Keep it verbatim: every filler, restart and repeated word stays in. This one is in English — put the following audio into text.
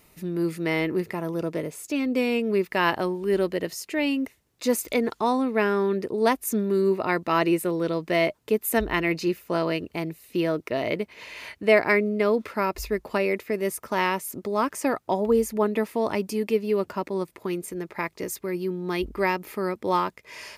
movement. We've got a little bit of standing. We've got a little bit of strength. Just an all around, let's move our bodies a little bit, get some energy flowing, and feel good. There are no props required for this class. Blocks are always wonderful. I do give you a couple of points in the practice where you might grab for a block,